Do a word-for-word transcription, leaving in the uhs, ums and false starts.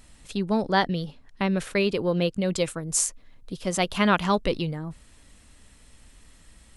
If you won't let me, I am afraid it will make no difference, because I cannot help it, you know.